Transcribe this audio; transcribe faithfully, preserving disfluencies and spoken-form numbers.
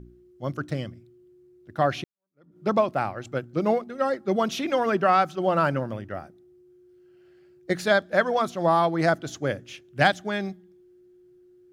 one for Tammy. The car she, they're both ours, but the, right, the one she normally drives, the one I normally drive. Except every once in a while we have to switch. That's when